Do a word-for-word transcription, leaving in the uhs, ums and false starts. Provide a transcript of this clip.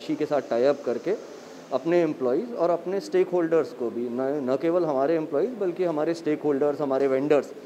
इसी के साथ टाई अप करके अपने एम्प्लॉयज़ और अपने स्टेक होल्डर्स को भी, न न केवल हमारे एम्प्लॉयज़ बल्कि हमारे स्टेक होल्डर्स, हमारे वेंडर्स